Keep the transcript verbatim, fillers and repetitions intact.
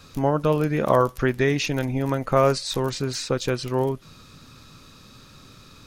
Mortality are predation and human-caused sources such as road